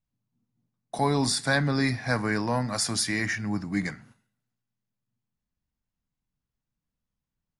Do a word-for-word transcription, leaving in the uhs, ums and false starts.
Coyle's family have a long association with Wigan.